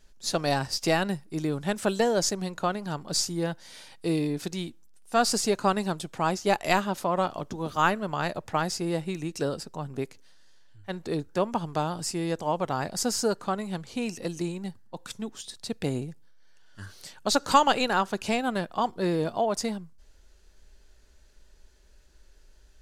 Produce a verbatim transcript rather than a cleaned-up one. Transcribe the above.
som er stjerneeleven, han forlader simpelthen Cunningham og siger, øh, fordi først så siger Cunningham til Price, jeg er her for dig, og du kan regne med mig, og Price siger, jeg er helt ligeglad, og så går han væk. Han øh, dumper ham bare og siger, jeg dropper dig, og så sidder Cunningham helt alene og knust tilbage. Ja. Og så kommer en af afrikanerne om, øh, over til ham,